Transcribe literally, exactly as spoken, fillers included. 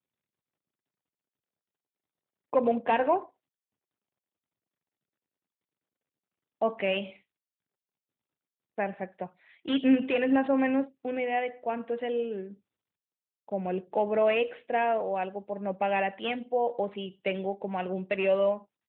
¿Como un cargo? Ok, perfecto. ¿Y mm, tienes más o menos una idea de cuánto es el, como el cobro extra o algo por no pagar a tiempo o si tengo como algún periodo